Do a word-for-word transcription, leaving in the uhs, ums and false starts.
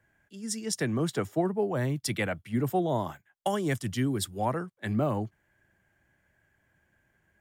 Easiest and most affordable way to get a beautiful lawn. All you have to do is water and mow